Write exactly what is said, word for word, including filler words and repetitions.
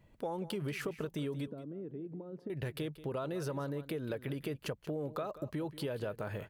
पोंग की विश्व प्रतियोगिता में रेगमाल से ढके पुराने जमाने के लकड़ी के चप्पूओं का उपयोग किया जाता है।